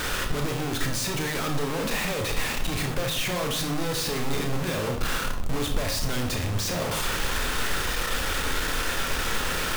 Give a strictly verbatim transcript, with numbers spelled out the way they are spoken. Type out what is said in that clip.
whether he was considering under what head he could best charge the nursing in the bill was best known to himself.